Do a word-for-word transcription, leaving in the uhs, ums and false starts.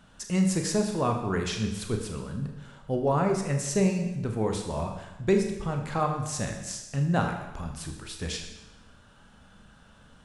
In successful operation in Switzerland, a wise and sane divorce law based upon common sense and not upon superstition.